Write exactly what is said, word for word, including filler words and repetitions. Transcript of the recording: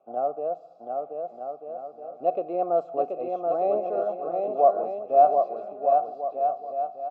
Know this, know this, know this. Know this. Nicodemus was Nicodemus a stranger to what was best, what was best, what was best.